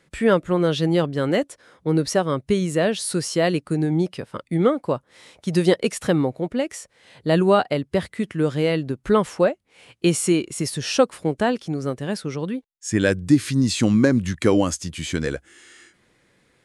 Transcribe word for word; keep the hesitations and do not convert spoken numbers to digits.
Puis un plan d'ingénieur bien net, on observe un paysage social, économique, enfin humain quoi, qui devient extrêmement complexe. La loi, elle percute le réel de plein fouet, et c'est ce choc frontal qui nous intéresse aujourd'hui. C'est la définition même du chaos institutionnel.